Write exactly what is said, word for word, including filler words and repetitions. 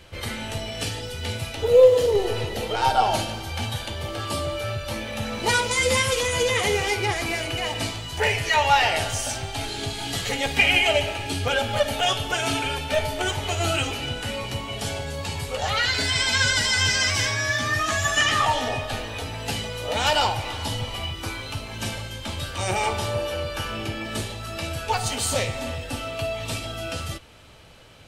Woo! Right on. Yeah, yeah, yeah, yeah, yeah, yeah, yeah, yeah, yeah. Bring your ass. Can you feel it? Right on. Uh-huh. What you say?